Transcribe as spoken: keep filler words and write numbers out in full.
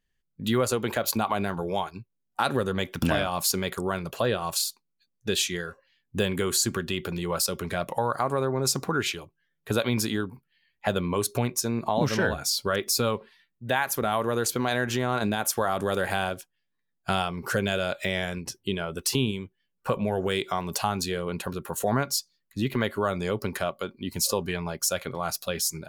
The U S Open Cup's not my number one. I'd rather make the playoffs no. and make a run in the playoffs this year than go super deep in the U S Open Cup, or I'd rather win the Supporters Shield because that means that you're had the most points in all well, of M L S, sure. right? So that's what I would rather spend my energy on, and that's where I'd rather have um, Crenetta and you know the team put more weight on Lattanzio in terms of performance, because you can make a run in the Open Cup, but you can still be in like second to last place in